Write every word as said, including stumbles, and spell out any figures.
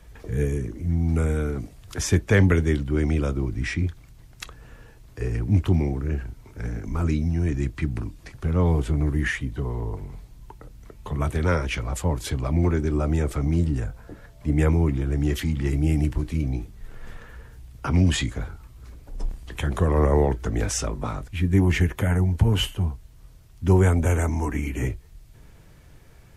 Eh, in uh, settembre del duemiladodici eh, un tumore eh, maligno e dei più brutti, però sono riuscito con la tenacia, la forza e l'amore della mia famiglia, di mia moglie, le mie figlie e i miei nipotini, la musica, che ancora una volta mi ha salvato. Ci devo cercare un posto dove andare a morire